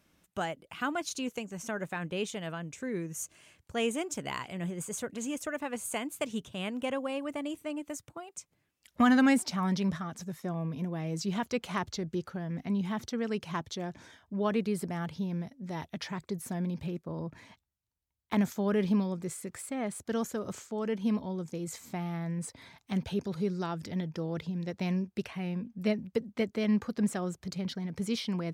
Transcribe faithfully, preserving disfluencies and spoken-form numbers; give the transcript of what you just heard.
But how much do you think the sort of foundation of untruths plays into that? And does he sort of have a sense that he can get away with anything at this point? One of the most challenging parts of the film, in a way, is you have to capture Bikram and you have to really capture what it is about him that attracted so many people and afforded him all of this success, but also afforded him all of these fans and people who loved and adored him that then became that, that then put themselves potentially in a position where